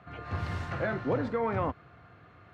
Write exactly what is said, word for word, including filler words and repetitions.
And what is going on?